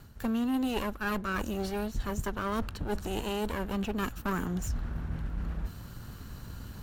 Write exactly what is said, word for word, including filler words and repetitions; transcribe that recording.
community of iBot users has developed with the aid of internet forums.